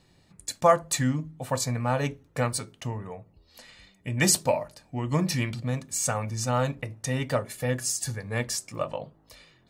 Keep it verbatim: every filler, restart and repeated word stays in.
to part two of our cinematic concept tutorial. In this part, we're going to implement sound design and take our effects to the next level.